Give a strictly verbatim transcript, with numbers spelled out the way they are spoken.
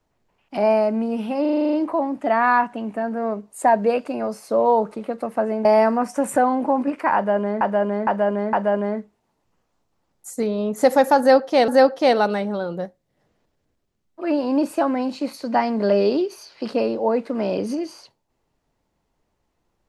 É, me reencontrar, tentando saber quem eu sou, o que que eu tô fazendo. É uma situação complicada, né? Cada, né? Cada, né? Cada, né? Sim. Você foi fazer o quê? Fazer o quê lá na Irlanda? Fui inicialmente estudar inglês, fiquei oito meses.